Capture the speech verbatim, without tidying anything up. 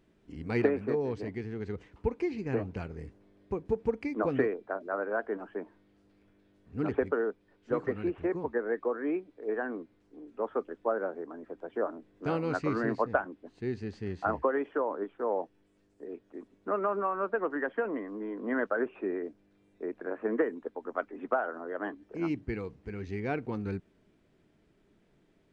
y Mayra sí, Mendoza, sí, sí, y qué sé yo, qué sé yo. ¿Por qué llegaron sí. tarde? ¿Por, por, por qué no cuando... sé, la verdad que no sé. No, no sé, pero lo que no sí sé, porque recorrí, eran dos o tres cuadras de manifestación. No, una, no, una sí, columna sí, importante. Sí, sí, sí, sí. A lo mejor eso, eso este, no, no, no, no tengo explicación ni, ni, ni me parece eh, trascendente, porque participaron, obviamente, ¿no? Sí, pero, pero llegar cuando el